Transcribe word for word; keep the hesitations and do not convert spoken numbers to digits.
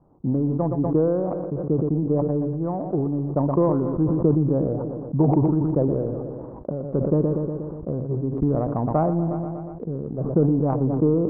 Maison du cœur, c'est une des régions où on est encore le plus solidaire, beaucoup plus qu'ailleurs. Euh, peut-être, euh, j'ai vécu à la campagne, euh, la solidarité